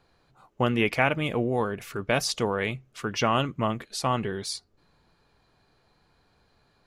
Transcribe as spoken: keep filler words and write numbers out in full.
Won the Academy Award for Best Story for John Monk Saunders.